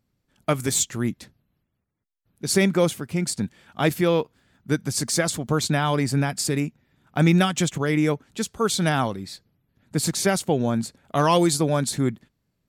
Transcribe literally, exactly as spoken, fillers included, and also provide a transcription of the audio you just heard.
of the street. The same goes for Kingston. I feel that the successful personalities in that city, I mean, not just radio, just personalities, the successful ones are always the ones who would